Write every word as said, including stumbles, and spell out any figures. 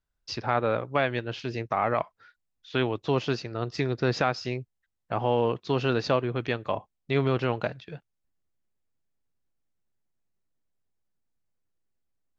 其他的外面的事情打扰，所以我做事情能静得下心，然后做事的效率会变高。你有没有这种感觉？